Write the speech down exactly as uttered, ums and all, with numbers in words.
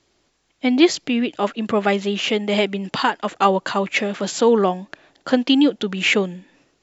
and this spirit of improvisation that had been part of our culture for so long continued to be shown